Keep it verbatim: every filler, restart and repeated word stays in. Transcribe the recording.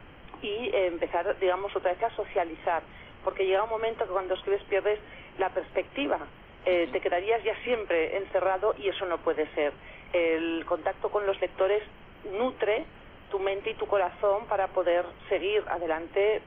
y eh, empezar, digamos, otra vez a socializar, porque llega un momento que cuando escribes pierdes la perspectiva, eh, te quedarías ya siempre encerrado y eso no puede ser. El contacto con los lectores nutre tu mente y tu corazón para poder seguir adelante